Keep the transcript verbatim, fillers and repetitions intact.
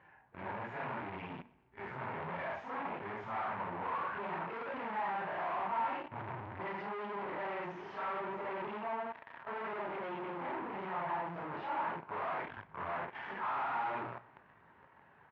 And then somebody is going to rest. Right. It's not going to work. Yeah, it's going to have a height between as strong as the people, or they're going to get anything done because you don't have so much time. Right, right. Um,